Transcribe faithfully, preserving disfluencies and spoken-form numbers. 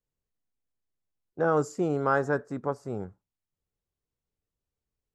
Não, sim, mas é tipo assim.